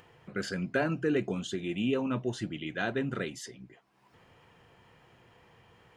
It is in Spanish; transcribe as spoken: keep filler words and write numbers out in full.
El representante le conseguiría una posibilidad en Racing.